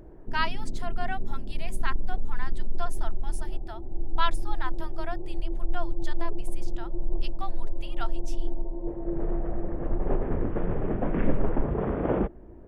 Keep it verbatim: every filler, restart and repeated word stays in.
କାୟୋତ୍ସର୍ଗର ଭଙ୍ଗୀରେ ସାତ ଫଣାଯୁକ୍ତ ସର୍ପ ସହିତ ପାର୍ଶ୍ୱନାଥଙ୍କର ତିନି ଫୁଟ ଉଚ୍ଚତା ବିଶିଷ୍ଟ ଏକ ମୂର୍ତ୍ତି ରହିଛି।